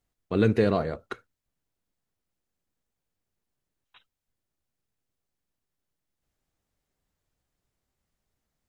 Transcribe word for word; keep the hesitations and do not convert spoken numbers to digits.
ولا انت ايه رايك؟